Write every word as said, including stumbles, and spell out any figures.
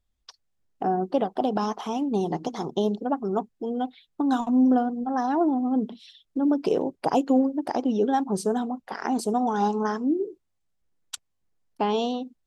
Ờ, cái đợt cái đây ba tháng nè là cái thằng em nó bắt đầu nó nó nó ngông lên, nó láo lên, nó mới kiểu cãi tôi, nó cãi tôi dữ lắm. Hồi xưa nó không có cãi, hồi xưa nó ngoan lắm. Cái